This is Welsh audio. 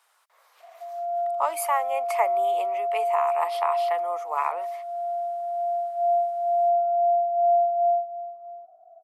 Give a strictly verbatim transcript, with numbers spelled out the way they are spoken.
Oes angen tynnu unrhyw beth arall allan o'r wal?